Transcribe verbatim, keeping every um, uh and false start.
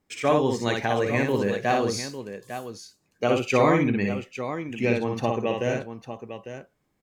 struggles and like how they handled it. That was handled it. That was that was jarring to me. That was jarring to me. Do you guys want to talk about that? Want to talk about that?